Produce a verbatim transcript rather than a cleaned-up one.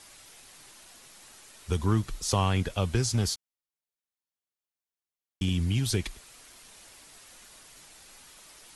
The group signed a business music